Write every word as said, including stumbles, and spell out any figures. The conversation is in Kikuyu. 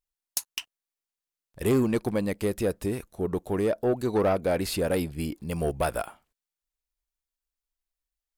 Riu nĩ kũmenyekete atĩ kũndũ kũrĩa ũngĩgũra ngari cia raithi nĩ Mombatha.